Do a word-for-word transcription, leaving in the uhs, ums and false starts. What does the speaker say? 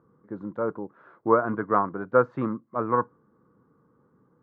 in total were underground, but it does seem a lot of